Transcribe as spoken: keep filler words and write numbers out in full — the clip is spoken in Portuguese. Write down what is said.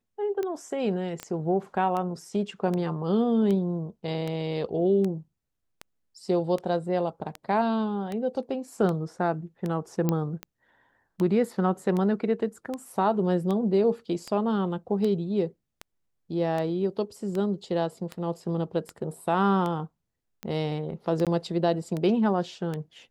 Ainda não sei, né, se eu vou ficar lá no sítio com a minha mãe, é, ou se eu vou trazer ela pra cá. Ainda tô pensando, sabe, final de semana. Guria, esse final de semana eu queria ter descansado, mas não deu, fiquei só na, na correria. E aí eu tô precisando tirar assim um final de semana para descansar, é, fazer uma atividade assim bem relaxante.